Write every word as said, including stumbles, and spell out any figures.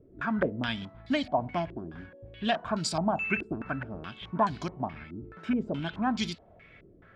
ทำได้ไหมในตอนต่อไปและท่านสามารถปรึกษาปัญหาด้านกฎหมายที่สำนักงานยุติ